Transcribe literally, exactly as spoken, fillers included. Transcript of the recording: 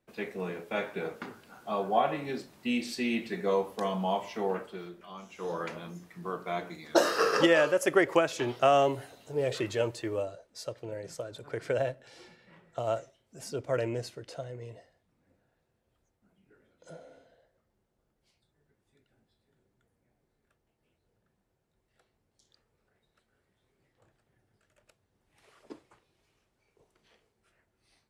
particularly effective. Uh, why do you use D C to go from offshore to onshore and then convert back again? Yeah, that's a great question. Um, let me actually jump to uh, supplementary slides real quick for that. Uh, this is a part I missed for timing. Uh,